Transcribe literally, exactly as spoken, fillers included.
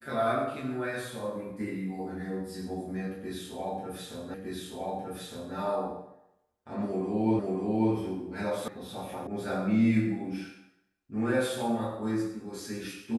Claro que não é só no interior, né? O desenvolvimento pessoal, profissional, pessoal, profissional, amoroso, amoroso, relacionamento com sua família, com os amigos. Não é só uma coisa que você estuda.